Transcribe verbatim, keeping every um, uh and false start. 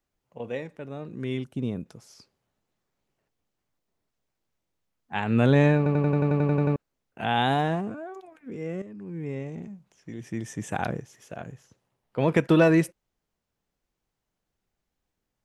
O de, perdón, mil quinientos. Ándale. Ah, muy bien, muy bien. Sí, sí, sí sabes, sí sabes. ¿Cómo que tú la diste?